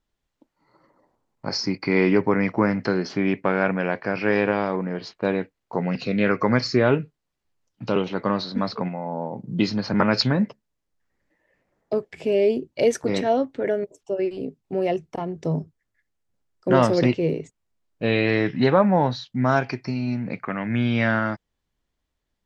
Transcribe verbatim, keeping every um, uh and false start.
Así que yo por mi cuenta decidí pagarme la carrera universitaria como ingeniero comercial. Tal vez la conoces más como Business and Management. Ok, he Eh, escuchado, pero no estoy muy al tanto como no, sobre sí. qué es. Eh, llevamos marketing, economía,